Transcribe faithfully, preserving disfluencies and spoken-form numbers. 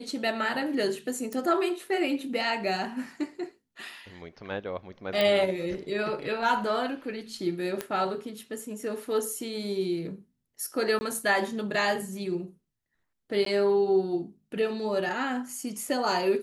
Curitiba é maravilhoso, tipo assim, totalmente diferente de B H. É muito melhor, muito mais bonito. É, eu, eu adoro Curitiba. Eu falo que, tipo assim, se eu fosse escolher uma cidade no Brasil pra eu, pra eu morar, se, sei lá, eu